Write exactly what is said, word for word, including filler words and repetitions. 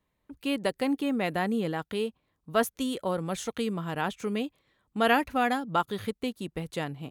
کہ دکن کے میدانی علاقے وسطی اور مشرقی مہاراشٹر میں مراٹھواڑہ باقی خطے کی پہچان ہیں۔